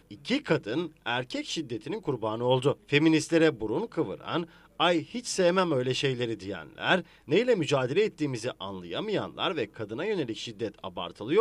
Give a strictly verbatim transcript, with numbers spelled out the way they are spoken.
İki kadın erkek şiddetinin kurbanı oldu. Feministlere burun kıvıran, "Ay hiç sevmem öyle şeyleri" diyenler, neyle mücadele ettiğimizi anlayamayanlar ve kadına yönelik şiddet abartılıyor